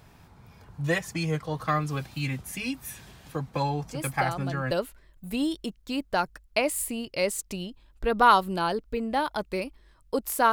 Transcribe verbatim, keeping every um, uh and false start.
This vehicle comes with heated seats for both the passenger and ਵੀਹ ਇੱਕੀ ਤੱਕ S C S T ਪ੍ਰਭਾਵ ਨਾਲ ਪਿੰਡਾਂ ਅਤੇ ਉਤਸ਼ਾਹ